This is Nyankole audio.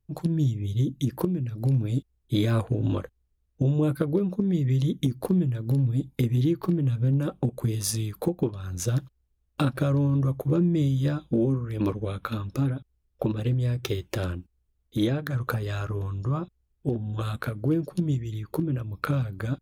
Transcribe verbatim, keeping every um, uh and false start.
nkumi ibiri ikumi na gumwe yahuumura. Omu mwaka gw'enkumi ibiri ikumi na gumwe ebiri ikumi na bina okwezi kw'okubanza akarondwa kuba meeya w'orurembo rwa Kampala kumara emyaka etaano. Yagaruka yarondwa omu mwaka gw'enkumi ibiri ikumi na mukaaga